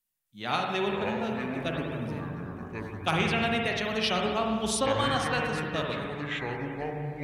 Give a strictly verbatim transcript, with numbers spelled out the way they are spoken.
या लेवलपर्यंत टीका टिप्पणी झाली. काही जणांनी त्याच्यामध्ये शाहरुख हा मुसलमान असल्याचं सुद्धा बघितलं.